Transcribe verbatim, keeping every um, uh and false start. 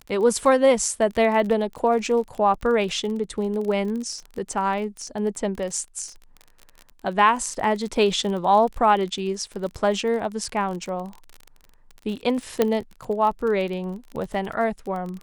It was for this that there had been a cordial cooperation between the winds, the tides, and the tempests, a vast agitation of all prodigies for the pleasure of a scoundrel, the infinite cooperating with an earthworm